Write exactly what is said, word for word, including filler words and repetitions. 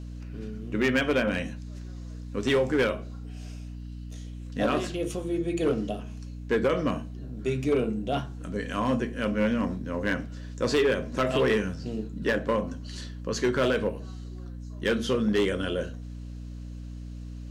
Mm. Du blir med på det med. Och till åker vi då. Ja, det, det får vi begrunda. Bedöma? Begrunda. Ja, det, ja, ja, ja okej. Jag säger det. Tack för er mm. hjälp. Vad ska vi kalla det på? Jönssonligan eller?